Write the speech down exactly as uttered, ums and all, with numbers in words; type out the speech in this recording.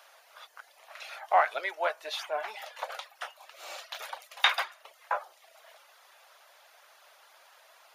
All right, let me wet this thing.